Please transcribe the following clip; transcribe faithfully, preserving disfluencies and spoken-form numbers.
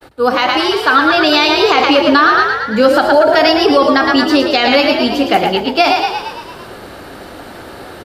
तो हैप्पी सामने नहीं आएगी, हैप्पी अपना जो सपोर्ट करेंगी वो अपना पीछे कैमरे के पीछे करेंगे, ठीक है।